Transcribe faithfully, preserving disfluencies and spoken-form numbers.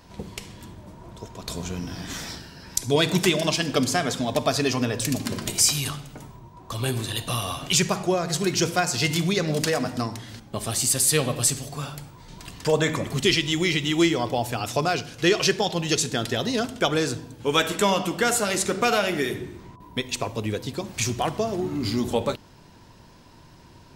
Je trouve pas trop jeune. Bon, écoutez, on enchaîne comme ça parce qu'on va pas passer les journées là-dessus non plus. Mais sire, quand même, vous allez pas... Et j'ai pas quoi? Qu'est-ce que vous voulez que je fasse? J'ai dit oui à mon beau-père maintenant. Enfin, si ça se sait, on va passer pour quoi? Pour des cons. Écoutez, j'ai dit oui, j'ai dit oui, on va pas en faire un fromage. D'ailleurs, j'ai pas entendu dire que c'était interdit, hein, Père Blaise? Au Vatican, en tout cas, ça risque pas d'arriver. Mais je parle pas du Vatican, puis je vous parle pas, vous. Je crois pas que...